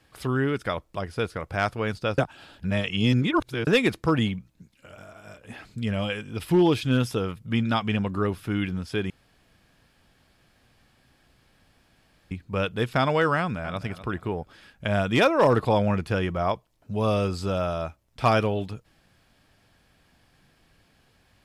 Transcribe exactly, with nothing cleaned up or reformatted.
through. It's got, a, like I said, it's got a pathway and stuff. And that, and you know, I think it's pretty, uh, you know, the foolishness of being not being able to grow food in the city. But they found a way around that. I think it's pretty cool. Uh, the other article I wanted to tell you about was uh, titled